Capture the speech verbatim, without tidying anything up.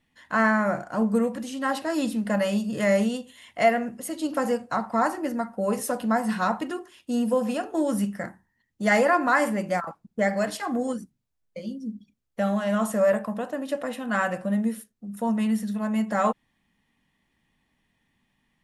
a, a- o grupo de ginástica rítmica, né? E, e aí era, você tinha que fazer a, quase a mesma coisa, só que mais rápido e envolvia música. E aí era mais legal, porque agora tinha música, entende? Então, é, nossa, eu era completamente apaixonada. Quando eu me formei no ensino fundamental,